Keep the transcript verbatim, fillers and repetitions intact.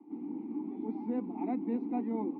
उससे भारत देश का जो